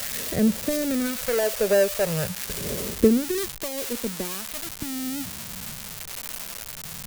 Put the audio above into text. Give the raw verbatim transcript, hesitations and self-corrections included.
and firm enough to let away from you. Then you're going to start with the back of the thumb